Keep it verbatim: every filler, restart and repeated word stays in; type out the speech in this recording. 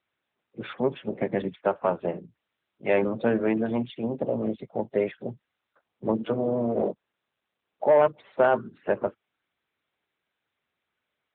os frutos do que, é que a gente está fazendo. E aí, muitas vezes, a gente entra nesse contexto muito colapsado, de certa